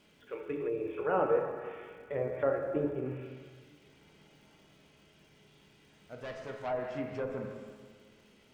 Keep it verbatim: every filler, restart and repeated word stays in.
completely surrounded, and started thinking. That's Extra Fire Chief Justin